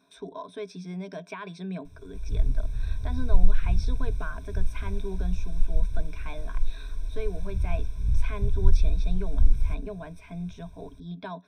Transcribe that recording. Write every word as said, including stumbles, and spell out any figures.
处哦，所以其实那个家里是没有隔间的。但是呢，我还是会把这个餐桌跟书桌分开来，所以我会在餐桌前先用完餐，用完餐之后移到